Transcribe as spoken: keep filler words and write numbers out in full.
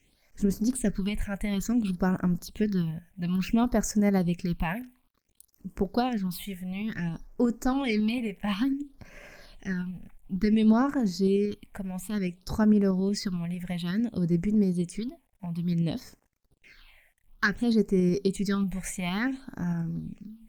je me suis dit que ça pouvait être intéressant que je vous parle un petit peu de, de mon chemin personnel avec l'épargne. Pourquoi j'en suis venue à autant aimer l'épargne. Euh, de mémoire, j'ai commencé avec trois mille euros sur mon livret jeune au début de mes études, en deux mille neuf. Après, j'étais étudiante boursière. Euh,